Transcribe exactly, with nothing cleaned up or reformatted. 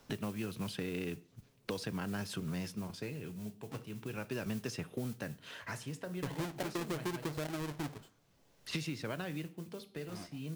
de novios, no sé, dos semanas, un mes, no sé, muy poco tiempo y rápidamente se juntan. Así es también. ¿Qué quiere decir que se van a vivir juntos? Sí, sí, se van a vivir juntos, pero ah. sin